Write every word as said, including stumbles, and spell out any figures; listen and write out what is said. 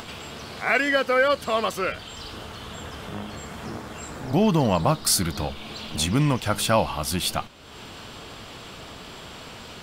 ありがとうよトーマス。ゴードンはバックすると自分の客車を外した。